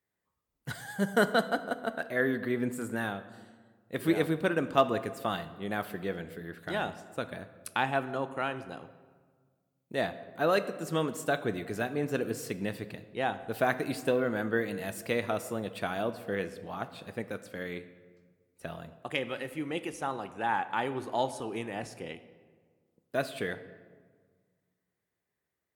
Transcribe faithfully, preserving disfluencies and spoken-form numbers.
Air your grievances now. If we yeah. if we put it in public, it's fine. You're now forgiven for your crimes. Yeah. It's okay. I have no crimes now. Yeah. I like that this moment stuck with you because that means that it was significant. Yeah. The fact that you still remember in S K hustling a child for his watch, I think that's very telling. Okay, but if you make it sound like that, I was also in S K. That's true.